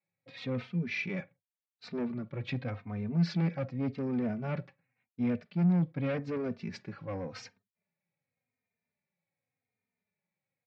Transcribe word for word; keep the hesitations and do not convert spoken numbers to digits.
«Все сущее», словно прочитав мои мысли, ответил Леонард и откинул прядь золотистых волос.